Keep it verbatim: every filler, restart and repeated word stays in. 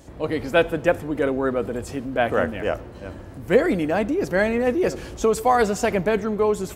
Okay, because that's the depth we got to worry about, that it's hidden back Correct. in there. Yeah, yeah. Very neat ideas, very neat ideas. So as far as the second bedroom goes, as